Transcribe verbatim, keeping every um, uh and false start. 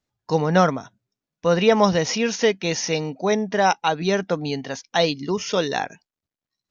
Como norma, podríamos decirse que se encuentra abierto mientras hay luz solar.